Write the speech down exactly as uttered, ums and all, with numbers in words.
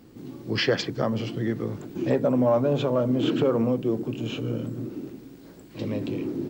ουσιαστικά μέσα στο γήπεδο. Ήταν ο Μαραντένης, αλλά εμείς ξέρουμε ότι ο Κούτσος ε, είναι εκεί.